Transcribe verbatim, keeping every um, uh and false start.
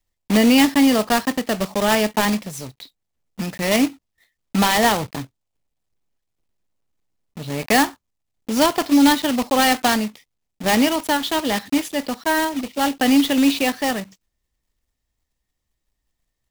נניח אני לוקחת את הבחורה היפנית הזאת, אוקיי? מעלה אותה. רגע, זאת התמונה של בחורה יפנית, ואני רוצה עכשיו להכניס לתוכה בכלל פנים של מישהי אחרת.